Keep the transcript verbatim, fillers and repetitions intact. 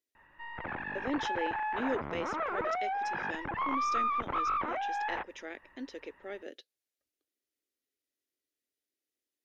Eventually, New York-based private equity firm Cornerstone Partners purchased Equitrac and took it private.